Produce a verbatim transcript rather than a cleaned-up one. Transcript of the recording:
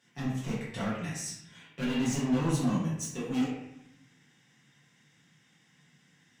and thick darkness. But it is in those moments that we